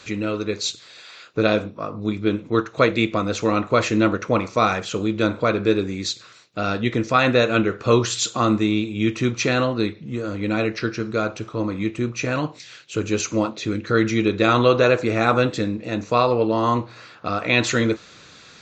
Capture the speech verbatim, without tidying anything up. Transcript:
You know that it's that I've uh, we've been we're quite deep on this. We're on question number twenty-five, so we've done quite a bit of these. Uh, you can find that under posts on the YouTube channel, the uh, United Church of God Tacoma YouTube channel. So just want to encourage you to download that if you haven't, and and follow along, uh, answering the